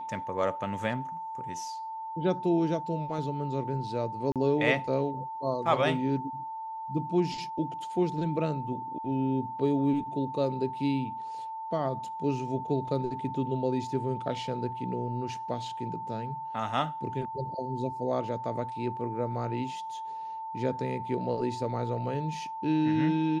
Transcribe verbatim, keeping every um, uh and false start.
tempo agora para novembro, por isso. Já estou já estou mais ou menos organizado. Valeu, É? então, pá, Tá bem. Gabriel. Depois, o que te fores lembrando, uh, para eu ir colocando aqui, pá, depois vou colocando aqui tudo numa lista e vou encaixando aqui no, nos espaços que ainda tenho, Aham. porque enquanto estávamos a falar já estava aqui a programar isto, já tenho aqui uma lista mais ou menos. Uhum. Uh,